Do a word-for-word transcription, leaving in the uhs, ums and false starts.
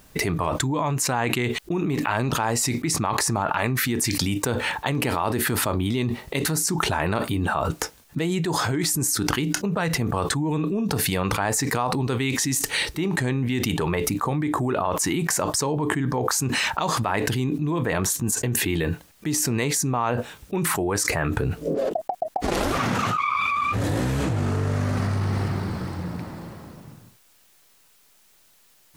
Temperaturanzeige und mit einunddreißig bis maximal einundvierzig Liter ein gerade für Familien etwas zu kleiner Inhalt. Wer jedoch höchstens zu dritt und bei Temperaturen unter vierunddreißig Grad unterwegs ist, dem können wir die Dometic Combi-Cool A C X Absorberkühlboxen auch weiterhin nur wärmstens empfehlen. Bis zum nächsten Mal und frohes Campen!